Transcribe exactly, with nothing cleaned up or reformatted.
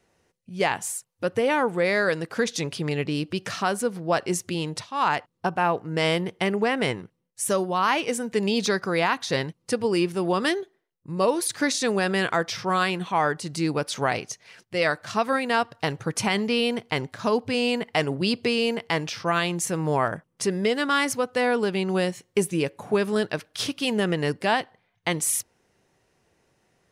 Yes, but they are rare in the Christian community because of what is being taught about men and women. So why isn't the knee-jerk reaction to believe the woman? Most Christian women are trying hard to do what's right. They are covering up and pretending and coping and weeping and trying some more. To minimize what they're living with is the equivalent of kicking them in the gut and